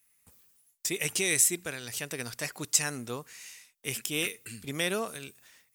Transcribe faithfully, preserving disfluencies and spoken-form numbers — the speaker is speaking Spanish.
Sí, hay que decir para la gente que nos está escuchando, es que primero el,